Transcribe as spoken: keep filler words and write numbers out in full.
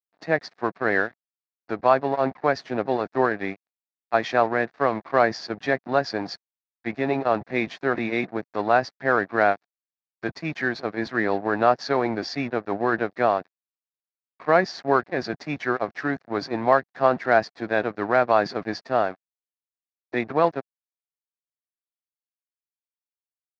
Text for prayer, the Bible on questionable authority. I shall read from Christ's Subject Lessons, beginning on page thirty-eight with the last paragraph. The teachers of Israel were not sowing the seed of the Word of God. Christ's work as a teacher of truth was in marked contrast to that of the rabbis of his time. They dwelt